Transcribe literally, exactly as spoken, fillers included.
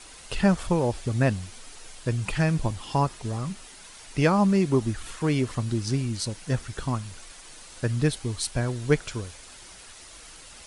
Careful of your men, encamp on hard ground. The army will be free from disease of every kind, and this will spell victory.